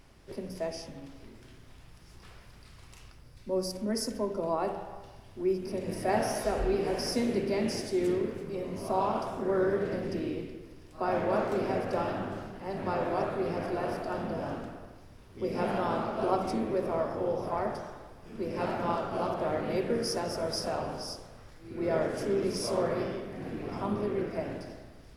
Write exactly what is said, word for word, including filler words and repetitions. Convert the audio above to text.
Confession. Most merciful God, we confess that we have sinned against you in thought, word, and deed, by what we have done and by what we have left undone. We have not loved you with our whole heart. We have not loved our neighbors as ourselves. We are truly sorry, and we humbly repent.